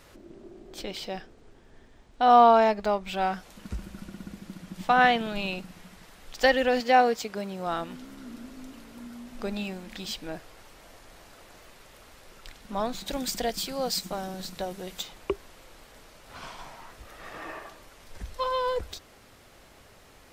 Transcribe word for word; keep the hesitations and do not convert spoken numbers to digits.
Cieszę. O, jak dobrze. Finally. Cztery rozdziały cię goniłam. Goniliśmy. Monstrum straciło swoją zdobycz.